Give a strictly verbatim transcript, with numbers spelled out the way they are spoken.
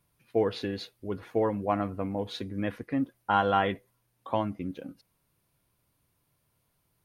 forces would form one of the most significant Allied contingents.